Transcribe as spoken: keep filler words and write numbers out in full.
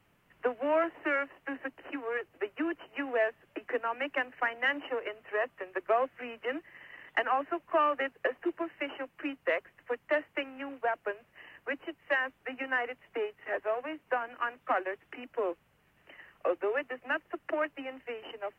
The war serves to secure the huge U S economic and financial interest in the Gulf region, and also called it a superficial pretext for testing new weapons, which it says the United States has always done on colored people. Although it does not support the invasion of